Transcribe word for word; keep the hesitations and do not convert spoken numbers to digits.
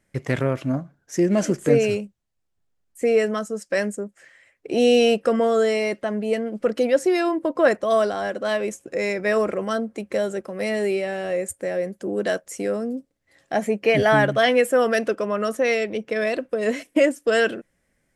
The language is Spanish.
Qué terror, ¿no? Sí, es más suspenso. Sí, sí, es más suspenso. Y como de también, porque yo sí veo un poco de todo, la verdad, he vis- eh, veo románticas, de comedia, este, aventura, acción. Así que la Ujú. verdad en ese momento, como no sé ni qué ver, pues puedo